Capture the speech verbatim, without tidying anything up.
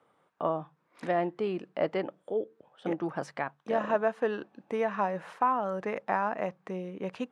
at være en del af den ro, som ja. du har skabt? Jeg har i hvert fald, det jeg har erfaret, det er, at øh, jeg kan ikke